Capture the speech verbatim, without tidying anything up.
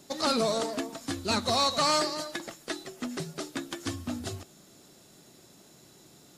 kọ́lọ̀ làkọ́kọ́.